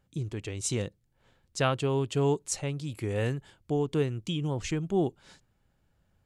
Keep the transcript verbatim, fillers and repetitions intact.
应对针线。加州州参议员波顿蒂诺宣布，